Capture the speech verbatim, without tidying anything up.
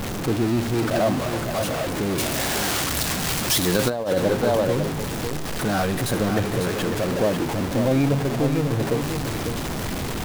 Pues yo dije, caramba, ¿qué pasa? Hay que... Si se trata de abaratar, trata de abaratar. Claro, hay que sacar un provecho, tal cual. Cuando tengo aquí los recursos, los recursos.